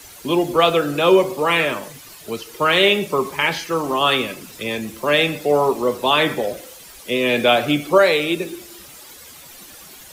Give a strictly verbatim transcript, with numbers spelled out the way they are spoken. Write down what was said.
Little brother Noah Brown was praying for Pastor Ryan and praying for revival. And uh, he prayed